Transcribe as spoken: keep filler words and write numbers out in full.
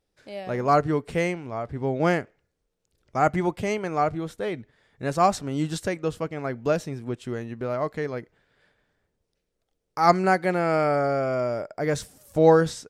Yeah. Like, a lot of people came, a lot of people went. A lot of people came and a lot of people stayed. And that's awesome. And you just take those fucking, like, blessings with you and you'd be like, okay, like, I'm not going to, I guess, force